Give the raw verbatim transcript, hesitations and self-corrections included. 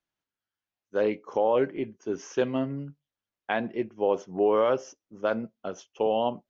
They called it the Simon, and it was worse than a storm